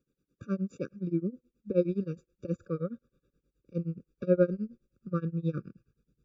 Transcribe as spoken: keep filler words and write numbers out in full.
Tan Xiang Liu, Barry Desker, and Aaron Maniam.